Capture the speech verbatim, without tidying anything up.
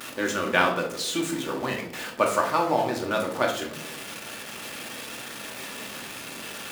There's no doubt that the Sufis are winning, but for how long is another question.